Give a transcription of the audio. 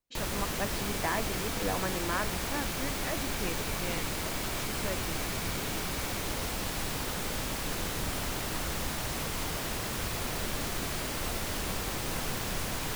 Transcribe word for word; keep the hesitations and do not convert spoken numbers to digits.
Alguma atividade ali pra dar uma animada, sabe? Verdade o quê? É, isso aí.